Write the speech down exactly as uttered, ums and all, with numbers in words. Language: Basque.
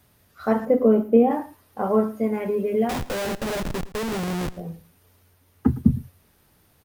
Jartzeko epea agortzen ari dela ohartarazi zuen egunetan.